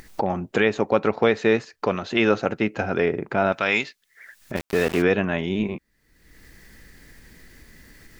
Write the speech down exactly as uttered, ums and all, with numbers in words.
con tres o cuatro jueces conocidos, artistas de cada país, este, deliberen ahí